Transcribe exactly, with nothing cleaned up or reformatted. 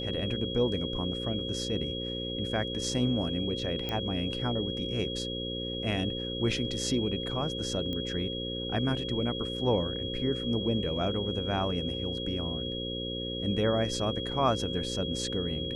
had entered a building upon the front of the city, in fact the same one in which I had had my encounter with the apes, and, wishing to see what had caused the sudden retreat, I mounted to an upper floor and peered from the window out over the valley and the hills beyond. And there I saw the cause of their sudden scurrying to